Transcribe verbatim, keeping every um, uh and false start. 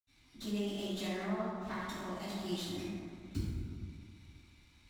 giving a general practical education.